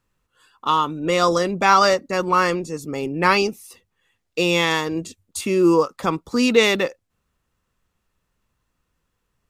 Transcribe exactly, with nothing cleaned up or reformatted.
Um, mail-in ballot deadlines is May ninth, and to completed